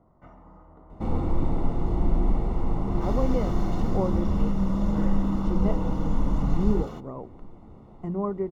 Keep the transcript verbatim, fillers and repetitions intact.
I went in. She ordered me. She met me with a rope and ordered